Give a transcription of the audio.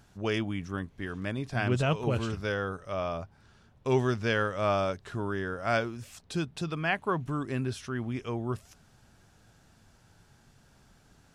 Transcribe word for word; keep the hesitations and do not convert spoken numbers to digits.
way we drink beer many times Without over question. their uh, over their uh, career. Uh, to to the macro brew industry, we owe. Ref-